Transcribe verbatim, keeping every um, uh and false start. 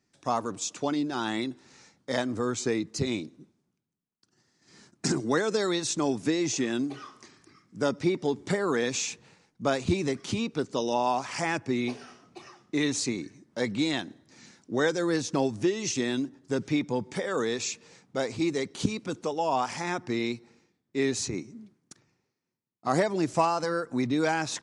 Proverbs twenty-nine and verse eighteen. Where there is no vision, the people perish, but he that keepeth the law, happy is he. Again, where there is no vision, the people perish, but he that keepeth the law, happy is he. Our Heavenly Father, we do ask